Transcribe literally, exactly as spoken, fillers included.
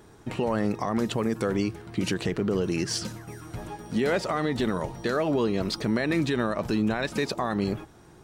Employing Army twenty thirty future capabilities. U S Army General Darrell Williams, Commanding General of the United States Army,